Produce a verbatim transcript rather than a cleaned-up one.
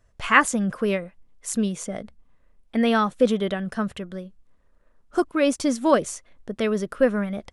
"Passing queer," Smee said, and they all fidgeted uncomfortably. Hook raised his voice, but there was a quiver in it.